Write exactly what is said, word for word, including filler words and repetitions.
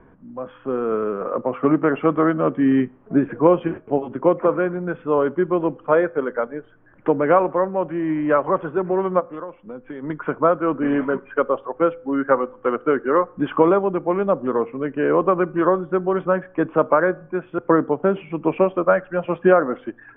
μας ε, απασχολεί περισσότερο είναι ότι δυστυχώς η αποδοτικότητα δεν είναι στο επίπεδο που θα ήθελε κανείς. Το μεγάλο πρόβλημα ότι οι αγρότες δεν μπορούν να πληρώσουν. Έτσι. Μην ξεχνάτε ότι με τις καταστροφές που είχαμε το τελευταίο καιρό δυσκολεύονται πολύ να πληρώσουν και όταν δεν πληρώνεις δεν μπορείς να έχεις και τις απαραίτητες προϋποθέσεις ώστε να έχεις μια σωστή άρνευση.